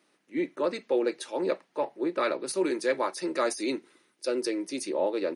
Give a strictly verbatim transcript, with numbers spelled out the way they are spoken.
與嗰啲暴力闖入國會大樓嘅騷亂者劃清界線。真正支持我嘅人